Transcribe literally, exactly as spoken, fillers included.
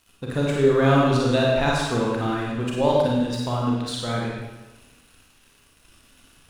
The country around was of that pastoral kind which Walton is fond of describing.